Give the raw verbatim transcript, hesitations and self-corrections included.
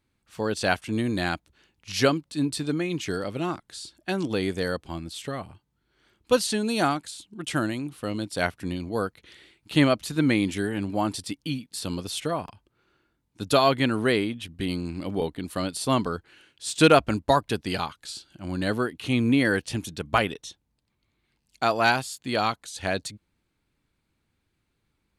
for its afternoon nap, jumped into the manger of an ox, and lay there upon the straw. But soon the ox, returning from its afternoon work, came up to the manger and wanted to eat some of the straw. The dog, in a rage, being awoken from its slumber, stood up and barked at the ox, and whenever it came near, attempted to bite it. At last the ox had to